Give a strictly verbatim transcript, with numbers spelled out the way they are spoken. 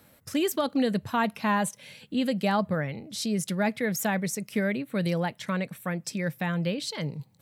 Please welcome to the podcast, Eva Galperin. She is Director of Cybersecurity for the Electronic Frontier Foundation.